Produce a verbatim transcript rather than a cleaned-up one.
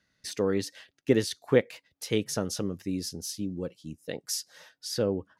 stories, get his quick takes on some of these and see what he thinks. So